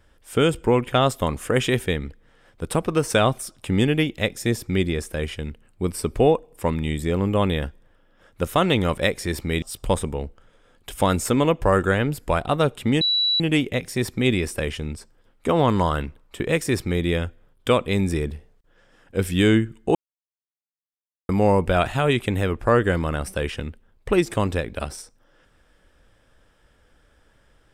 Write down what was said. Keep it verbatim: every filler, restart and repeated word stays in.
First broadcast on Fresh F M, the top of the South's community access media station, with support from New Zealand On Air. The funding of Access Media is possible. To find similar programs by other community access media stations, go online to access media dot n z. If you or know more about how you can have a program on our station, please contact us.